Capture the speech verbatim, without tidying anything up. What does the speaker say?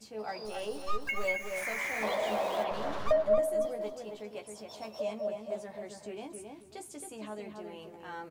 to our day with social emotional learning, and this is where the teacher gets to check in with his or her students just to see how they're doing. Um,